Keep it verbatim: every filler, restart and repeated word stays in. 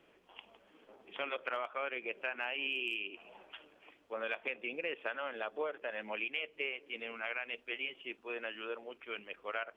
Son los trabajadores que están ahí cuando la gente ingresa, ¿no? En la puerta, en el molinete, tienen una gran experiencia y pueden ayudar mucho en mejorar